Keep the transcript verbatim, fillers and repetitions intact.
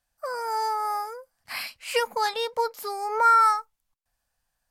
嗯，是火力不足吗？